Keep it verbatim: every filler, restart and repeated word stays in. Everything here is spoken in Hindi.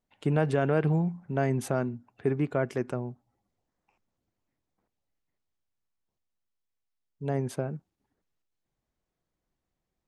कि ना जानवर हूँ ना इंसान, फिर भी काट लेता हूँ। ना इंसान।